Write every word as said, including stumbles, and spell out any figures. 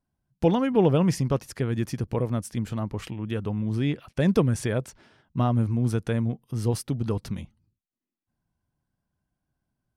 Podľa mňa bolo veľmi sympatické vedieť si to porovnať s tým, čo nám pošlú ľudia do múzy. A tento mesiac máme v múze tému Zostup do tmy.